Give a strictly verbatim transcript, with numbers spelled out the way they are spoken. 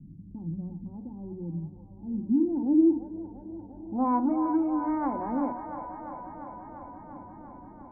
งานช้าจะเอาเย็นไอ้เหี้ยแล้วนี่งานไม่ง่ายนะเนี่ย